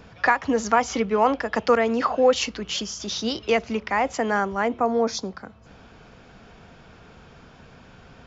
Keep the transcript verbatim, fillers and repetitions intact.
Как назвать ребенка, который не хочет учить стихи и отвлекается на онлайн помощника?